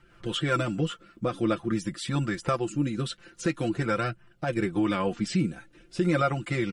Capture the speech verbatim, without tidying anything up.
Posean ambos bajo la jurisdicción de Estados Unidos, se congelará, agregó la oficina. Señalaron que el